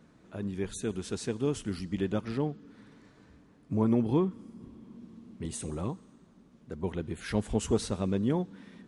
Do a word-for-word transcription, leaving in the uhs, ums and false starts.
anniversaire de sacerdoce, le jubilé d'argent, moins nombreux, mais ils sont là. D'abord l'abbé Jean-François Saramagnan,